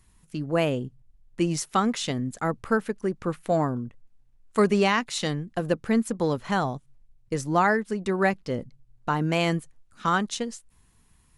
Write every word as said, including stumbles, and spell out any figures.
way, these functions are perfectly performed, for the action of the principle of health is largely directed by man's conscious